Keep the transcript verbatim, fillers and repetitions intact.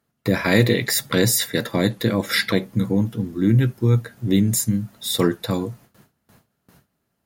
Der Heide-Express fährt heute auf Strecken rund um Lüneburg, Winsen, Soltau.